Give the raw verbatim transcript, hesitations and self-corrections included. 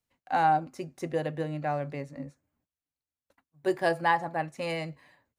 um, to, to build a billion dollar business. Because nine times out of ten,